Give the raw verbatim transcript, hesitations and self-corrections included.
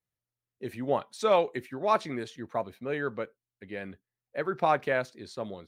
if you want. So if you're watching this, you're probably familiar, but again, every podcast is someone's